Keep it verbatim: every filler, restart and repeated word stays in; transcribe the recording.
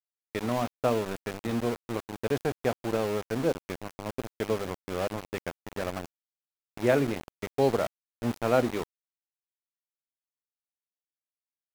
que no ha estado defendiendo los intereses que ha jurado defender, que no son otros que los de los ciudadanos de Castilla-La Mancha. Y alguien que cobra un salario